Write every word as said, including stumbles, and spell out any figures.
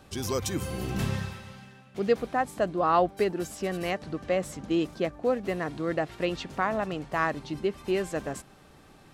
Legislativo. O deputado estadual Pedro Cian Neto, do P S D, que é coordenador da Frente Parlamentar de Defesa das